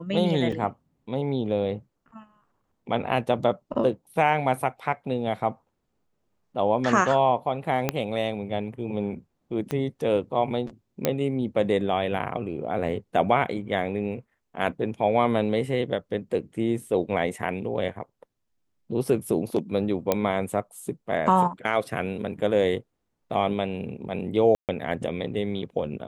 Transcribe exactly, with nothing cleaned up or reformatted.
ไม่ไม่มีอะไรเลยมีครับไม่มีเลยอ๋อมันอาจจะแบบตึกสร้างมาสักพักหนึ่งอะครับแต่ว่ามันค่ะก็ค่อนข้างแข็งแรงเหมือนกันคือมันคือที่เจอก็ไม่ไม่ได้มีประเด็นรอยร้าวหรืออะไรแต่ว่าอีกอย่างหนึ่งอาจเป็นเพราะว่ามันไม่ใช่แบบเป็นตึกที่สูงหลายชั้นด้วยครับรู้สึกสูงสุดมันอยู่ประมาณสักสิบแปดอ๋อสิบเก้าชั้นมันก็เลยตอนมันมันโยกมันอาจจะไม่ได้มีผล